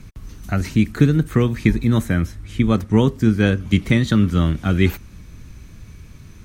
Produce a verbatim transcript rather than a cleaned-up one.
As he couldn't prove his innocence, he was brought to the detention zone as if